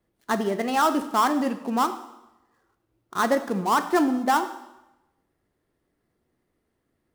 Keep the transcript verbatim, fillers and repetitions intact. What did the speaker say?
அது எதனையாவது சார்ந்திருக்குமா? அதற்கு மாற்றம் உண்டா?